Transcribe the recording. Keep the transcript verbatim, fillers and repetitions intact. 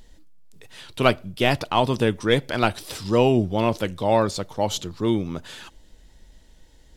to like get out of their grip and like throw one of the guards across the room.